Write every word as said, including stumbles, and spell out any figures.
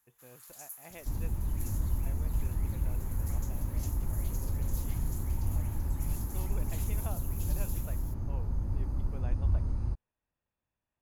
So, so I, I had that. I went to the kindergarten the last time when I came out. So when I came out, and I was just like, oh, they've equalized. I was like,